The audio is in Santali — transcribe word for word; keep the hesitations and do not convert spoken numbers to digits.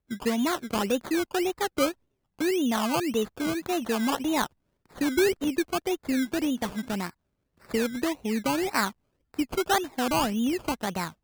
ᱡᱚᱢᱟᱜ ᱜᱟᱰᱮᱠᱤᱭᱟᱹ ᱠᱚ ᱞᱮᱠᱟᱛᱮ ᱤᱧ ᱱᱟᱣᱟᱱ ᱨᱮᱥᱴᱩᱨᱮᱱᱴ ᱨᱮ ᱡᱚᱢᱟᱜ ᱨᱮᱭᱟᱜ ᱥᱤᱵᱤᱞ ᱤᱫᱤ ᱠᱟᱛᱮ ᱪᱤᱱᱛᱟᱹ ᱨᱤᱧ ᱛᱟᱦᱮᱸ ᱠᱟᱱᱟ ᱾ ᱥᱮᱯᱷ ᱫᱚ ᱦᱩᱭ ᱫᱟᱲᱮᱭᱟᱜᱼᱟ ᱠᱤᱪᱷᱩᱜᱟᱱ ᱦᱚᱨᱟᱭ ᱢᱤᱥ ᱟᱠᱟᱫᱟ ᱾